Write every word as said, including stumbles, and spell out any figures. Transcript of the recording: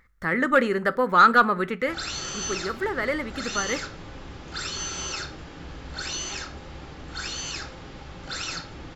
தள்ளுபடி இருந்தப்போ வாங்காம விட்டுட்டு இப்போ எவ்வளவு விலையில விக்குது பாரு.